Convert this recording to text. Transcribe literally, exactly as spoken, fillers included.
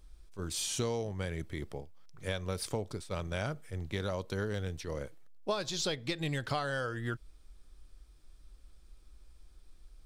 for so many people. And let's focus on that and get out there and enjoy it. Well, it's just like getting in your car or your